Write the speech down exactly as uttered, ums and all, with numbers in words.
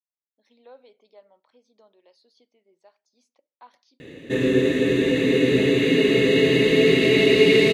Rylov est également président de la Société des artistes archipélagiques.